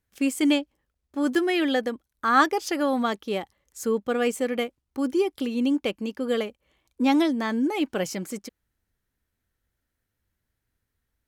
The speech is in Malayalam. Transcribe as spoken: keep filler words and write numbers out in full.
ഓഫീസിനെ പുതുമയുള്ളതും ആകർഷകവുമാക്കിയ സൂപ്പർവൈസറുടെ പുതിയ ക്ലീനിംഗ് ടെക്നിക്കുകളെ ഞങ്ങൾ നന്നായി പ്രശംസിച്ചു.